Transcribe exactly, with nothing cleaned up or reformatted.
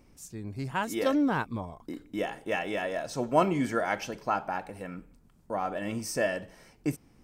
He has yeah. done that, Mark. Yeah, yeah, yeah, yeah. So one user actually clapped back at him, Rob, and he said, it's